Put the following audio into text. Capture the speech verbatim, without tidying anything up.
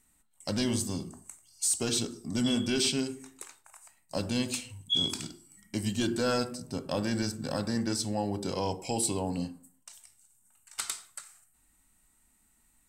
I think it was the special limited edition. I think if you get that, the, I think this I think this one with the uh, poster on it.